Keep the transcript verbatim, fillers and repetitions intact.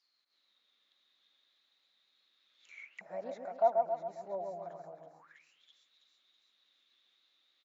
Горишь, как огонь, ни слова воровой.